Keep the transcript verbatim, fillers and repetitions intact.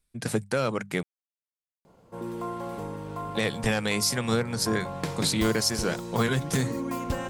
Te afectaba porque la- de la medicina moderna se consiguió gracias a, obviamente,